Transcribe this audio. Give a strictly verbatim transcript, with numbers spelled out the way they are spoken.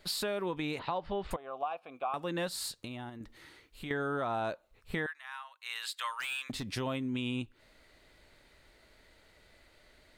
episode will be helpful for your life and godliness. And here, uh, here now is Doreen to join me